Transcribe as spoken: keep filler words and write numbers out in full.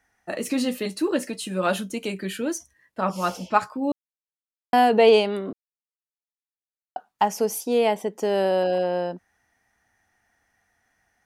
Est-ce que j'ai fait le tour ? Est-ce que tu veux rajouter quelque chose par rapport à ton parcours ? euh, ben, Associé à cette... Euh...